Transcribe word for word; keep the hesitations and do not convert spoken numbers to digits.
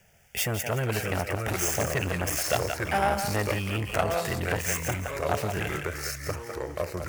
känslan är väl lite grann att det passar till det mesta. Men det är inte alltid det bästa. Alltså det är det bästa.